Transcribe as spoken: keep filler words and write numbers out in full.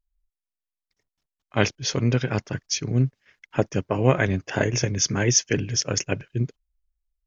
Als besondere Attraktion hat der Bauer einen Teil seines Maisfeldes als Labyrinth.